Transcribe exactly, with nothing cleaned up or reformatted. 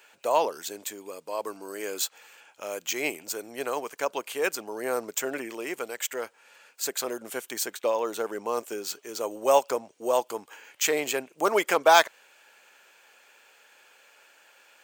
dollars into uh, Bob and Maria's uh, jeans. And, you know, with a couple of kids and Maria on maternity leave, an extra six hundred fifty-six dollars every month is, is a welcome, welcome change. And when we come back,